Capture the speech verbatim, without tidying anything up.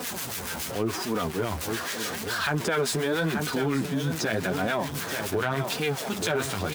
얼후라고요. 한자로 쓰면은 둘자에다가요 오랑캐 호자를 써가지고